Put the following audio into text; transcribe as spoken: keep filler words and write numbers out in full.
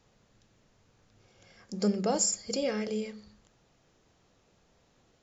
донбасс реалии